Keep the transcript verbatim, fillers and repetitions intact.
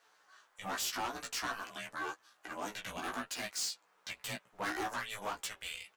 You are strong and determined, Libra, and willing to do whatever it takes to get wherever you want to be.